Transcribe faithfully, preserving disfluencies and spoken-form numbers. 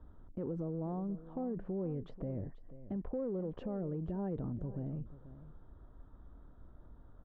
It was a long, hard voyage there, and poor little Charlie died on the way.